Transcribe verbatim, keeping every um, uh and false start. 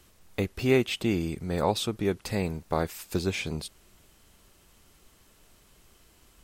A Ph.D. may also be obtained by physicians.